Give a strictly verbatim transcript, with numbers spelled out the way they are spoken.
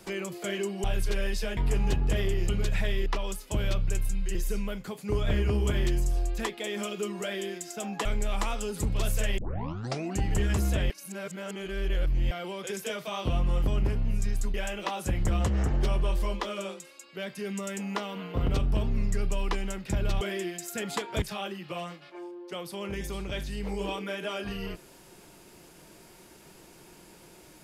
Dreh und fade away, als wär ich ein Candidate. Mit Hate, blaues Feuer blitzen wie in meinem Kopf nur acht oh acht. Take a her the race, am lange Haare, super safe. Holy wie ein Safe. Snap mir ne de de me, I walk ist der Fahrer, Mann. Von hinten siehst du wie ein Rasengan. Körper from Earth, merk dir meinen Namen. Man hat Bomben gebaut in einem Keller. Way, same shit bei Taliban. Drums von links und rechts wie Muhammad Ali.